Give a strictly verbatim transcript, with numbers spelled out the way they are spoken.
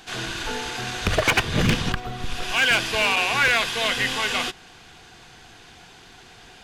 Olha só, olha só que coisa